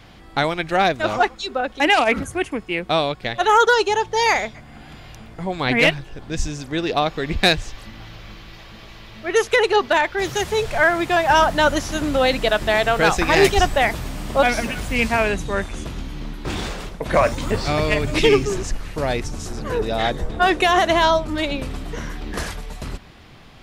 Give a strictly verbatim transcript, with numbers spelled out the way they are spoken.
I want to drive, though. No, fuck you, Bucky. I know, I can switch with you. Oh, okay. How the hell do I get up there? Oh my Hurry god, in. This is really awkward, yes. We're just gonna go backwards, I think, or are we going, oh, no, this isn't the way to get up there, I don't Pressing know. How X. do you get up there? I'm, I'm just seeing how this works. Oh god. Oh, Jesus Christ, this is really odd. Oh god, help me.